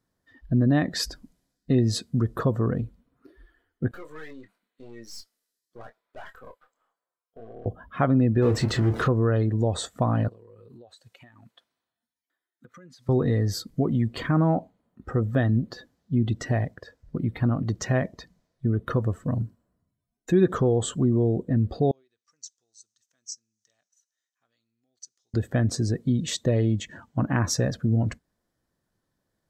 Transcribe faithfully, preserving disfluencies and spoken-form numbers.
And the next is recovery. Recovery is like backup, or having the ability to recover a lost file or a lost account. The principle is what you cannot prevent, you detect. What you cannot detect, you recover from. Through the course, we will employ the principles of defense in depth, having multiple defenses at each stage on assets we want to